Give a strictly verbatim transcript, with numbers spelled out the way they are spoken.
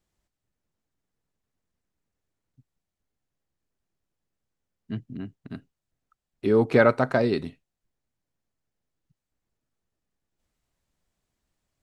Uhum, uhum. Eu quero atacar ele.